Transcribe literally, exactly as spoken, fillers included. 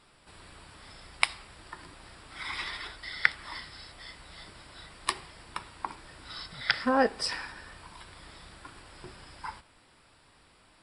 Cut.